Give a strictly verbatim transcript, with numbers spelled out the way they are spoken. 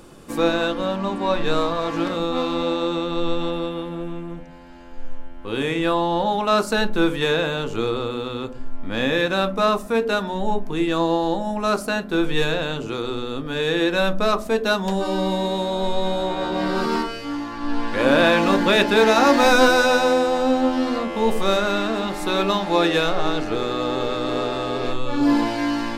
faire nos voyages. Prions la Sainte Vierge, mais d'un parfait amour. Prions la Sainte Vierge, mais d'un parfait amour. Qu'elle nous prête la main pour faire ce long voyage.